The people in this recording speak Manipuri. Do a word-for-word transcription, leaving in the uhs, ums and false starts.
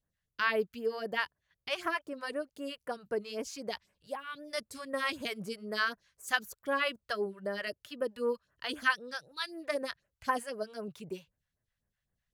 ꯑꯥꯏ. ꯄꯤ. ꯑꯣ. ꯗ ꯑꯩꯍꯥꯛꯀꯤ ꯃꯔꯨꯞꯀꯤ ꯀꯝꯄꯅꯤ ꯑꯁꯤꯗ ꯌꯥꯝꯅ ꯊꯨꯅ ꯍꯦꯟꯖꯤꯟꯅ ꯁꯕꯁ꯭ꯀ꯭ꯔꯥꯏꯕ ꯇꯧꯅꯔꯛꯈꯤꯕꯗꯨ ꯑꯩꯍꯥꯛ ꯉꯛꯃꯟꯗꯅ ꯊꯥꯖꯕ ꯉꯝꯈꯤꯗꯦ ꯫